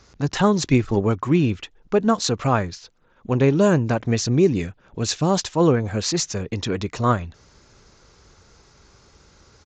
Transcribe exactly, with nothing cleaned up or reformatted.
The townspeople were grieved but not surprised when they learned that Miss Amelia was fast following her sister into a decline.